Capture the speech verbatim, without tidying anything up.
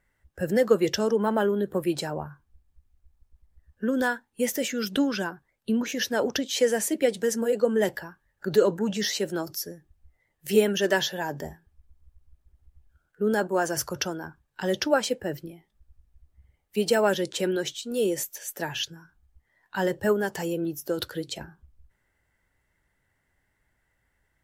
Pewnego wieczoru mama Luny powiedziała: Luna, jesteś już duża i musisz nauczyć się zasypiać bez mojego mleka, gdy obudzisz się w nocy. Wiem, że dasz radę. Luna była zaskoczona, ale czuła się pewnie. Wiedziała, że ciemność nie jest straszna, ale pełna tajemnic do odkrycia.